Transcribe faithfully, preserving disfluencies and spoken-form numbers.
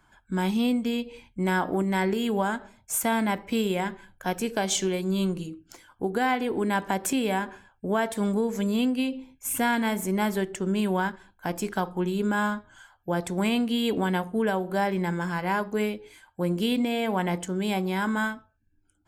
mahindi na unaliwa sana pia katika shule nyingi. Ugali unapatia watu nguvu nyingi sana zinazotumiwa katika kulima. Watu wengi wanakula ugali na maharagwe, wengine wanatumia nyama.